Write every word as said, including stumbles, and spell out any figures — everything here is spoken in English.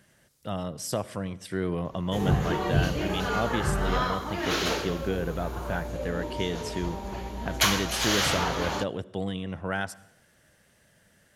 uh, suffering through a, a moment like that. I mean, obviously, I don't think they can feel good about the fact that there are kids who have committed suicide or have dealt with bullying and harassment